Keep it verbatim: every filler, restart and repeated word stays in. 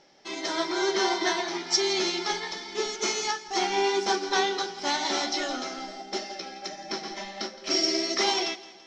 너무도 많지만 그대 앞에서 말 못하죠.